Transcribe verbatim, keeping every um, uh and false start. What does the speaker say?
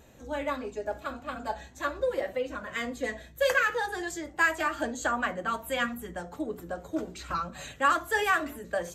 不会让你觉得胖胖的，长度也非常的安全。最大特色就是大家很少买得到这样子的裤子的裤长，然后这样子的